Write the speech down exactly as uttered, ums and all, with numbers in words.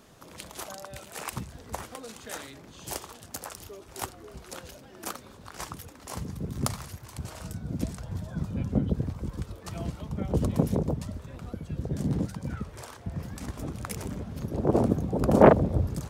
it's column change.